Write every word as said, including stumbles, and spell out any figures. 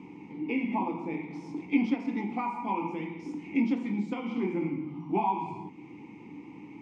in politics, interested in class politics, interested in socialism, was